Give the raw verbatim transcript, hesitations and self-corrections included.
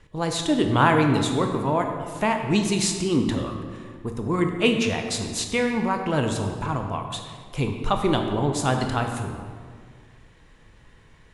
Well, I stood admiring this work of art, a fat, wheezy steam tug, with the word Ajax in staring black letters on the paddle box, came puffing up alongside the Typhoon.